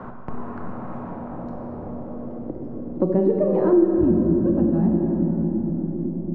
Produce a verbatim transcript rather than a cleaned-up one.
Покажи-ка мне Анну Крисман. Кто такая?